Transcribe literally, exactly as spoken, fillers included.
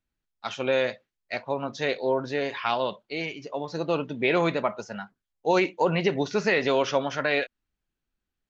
আসলে এখন হচ্ছে ওর যে হালত, এই যে অবস্থা, তো ওর তো বেরো হইতে পারতেছে না। ওই ওর নিজে বুঝতেছে যে ওর সমস্যাটা